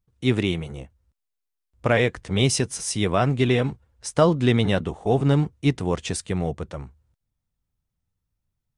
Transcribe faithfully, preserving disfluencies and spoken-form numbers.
и времени. Проект «Месяц с Евангелием» стал для меня духовным и творческим опытом.